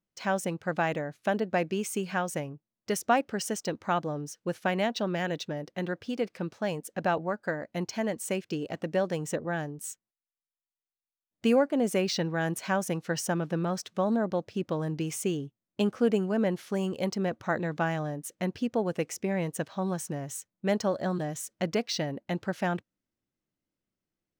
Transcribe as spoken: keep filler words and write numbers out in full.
housing provider funded by B C Housing, despite persistent problems with financial management and repeated complaints about worker and tenant safety at the buildings it runs. The organization runs housing for some of the most vulnerable people in B C, including women fleeing intimate partner violence and people with experience of homelessness, mental illness, addiction, and profound